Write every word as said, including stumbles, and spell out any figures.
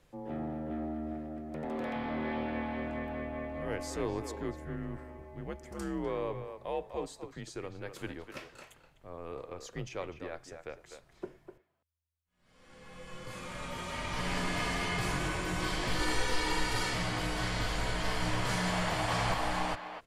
All right, so let's go through, we went through, um, I'll post the preset on the next video, uh, a screenshot of the Axe F X.